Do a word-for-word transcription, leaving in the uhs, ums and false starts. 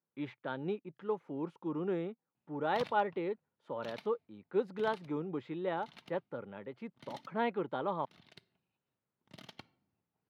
इश्टांनी इतलो फोर्स करूनय पुराय पार्टेंत सोऱ्याचो एकच ग्लास घेवन बशिल्ल्या त्या तरणाट्याची तोखणाय करतालों हांव.